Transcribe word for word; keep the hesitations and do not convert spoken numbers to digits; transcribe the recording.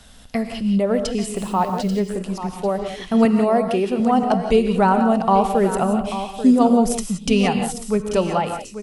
Eric had never tasted hot ginger cookies before, and when Nora gave him one, a big round one all for his own, he almost danced with delight.